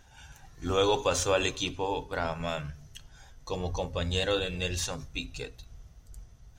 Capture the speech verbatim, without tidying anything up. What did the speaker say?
Luego pasó al equipo Brabham como compañero de Nelson Piquet.